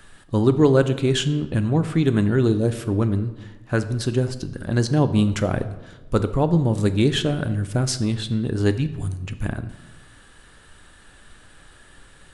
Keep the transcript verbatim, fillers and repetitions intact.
A liberal education and more freedom in early life for women has been suggested and is now being tried, but the problem of the geisha and her fascination is a deep one in Japan.